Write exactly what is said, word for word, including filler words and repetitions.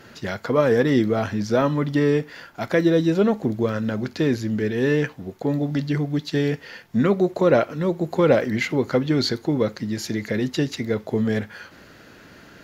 yakabaye areba izamu rye akagerageza no kurwana guteza imbere ubukungu bw'igihugu cye no gukora no gukora ibishoboka byose kubaka igisirikare cye kigakomera.